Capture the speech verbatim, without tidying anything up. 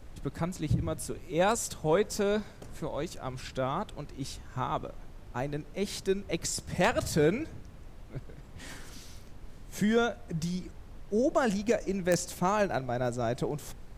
Ich bekanntlich immer zuerst heute für euch am Start und ich habe einen echten Experten für die Oberliga in Westfalen an meiner Seite und